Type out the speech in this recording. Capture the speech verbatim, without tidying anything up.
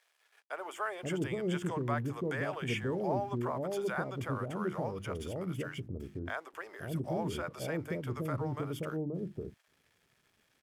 And it was very interesting, and just going back to the bail issue, all the provinces and the territories, all the justice ministers and the premiers all said the same thing to the federal minister.